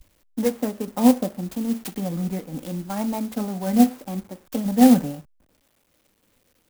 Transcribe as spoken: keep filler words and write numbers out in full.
The circuit also continues to be a leader in environmental awareness and sustainability.